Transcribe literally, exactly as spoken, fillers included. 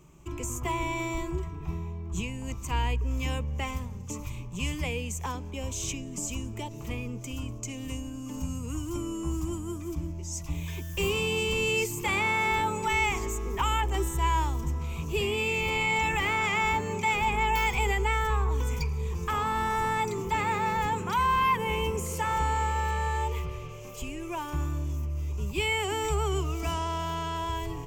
a stand. You tighten your belt, you lace up your shoes, you got plenty to lose. East and west, north and south, here and there and in and out. On the morning sun, you run, you